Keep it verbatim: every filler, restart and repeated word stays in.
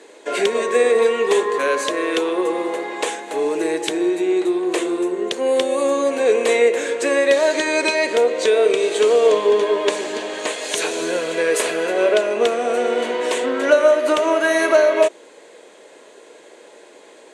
그대 행복하세요 보내드리고 오는 일들야 그대 걱정이죠. 사랑해 사랑아